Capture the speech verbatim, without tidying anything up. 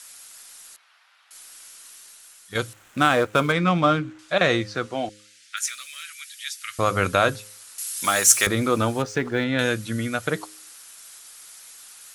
Eu, não, eu também não manjo. É, isso é bom. Assim, eu não manjo muito disso, pra falar a verdade. Mas, querendo ou não, você ganha de mim na frequência.